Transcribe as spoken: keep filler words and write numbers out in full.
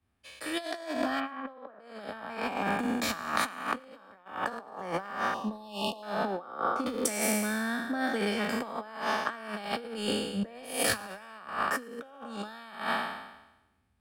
เรื่องมากกว่าเดิมแล้วค่ะก็บอกเลยว่าไม่ต้องห่วงที่ใจมากมากเลยนะคะเขาบอกว่า iMac รุ่นนี้ Best Camera คือกล้องดีมาก